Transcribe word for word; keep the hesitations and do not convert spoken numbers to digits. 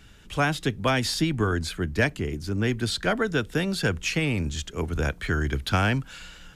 plastic by seabirds for decades, and they've discovered that things have changed over that period of time.